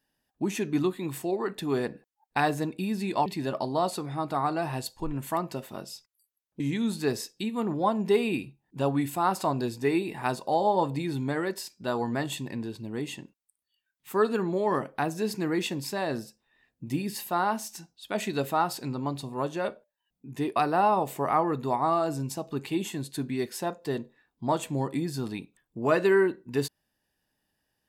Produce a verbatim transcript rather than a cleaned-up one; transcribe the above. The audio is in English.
we should be looking forward to it as an easy opportunity that Allah subhanahu wa ta'ala has put in front of us. Use this. Even one day that we fast on this day has all of these merits that were mentioned in this narration. Furthermore, as this narration says, these fasts, especially the fast in the month of Rajab, they allow for our du'as and supplications to be accepted much more easily. Whether this